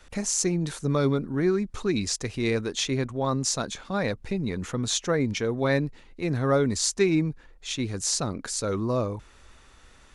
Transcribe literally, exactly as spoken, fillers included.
Tess seemed for the moment really pleased to hear that she had won such high opinion from a stranger when, in her own esteem, she had sunk so low.